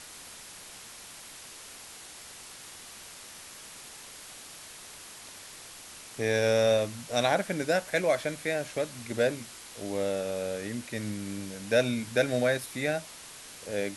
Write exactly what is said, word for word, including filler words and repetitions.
هي- انا عارف ان دهب حلو عشان فيها شوية جبال، ويمكن ده ال- ده المميز فيها. آه،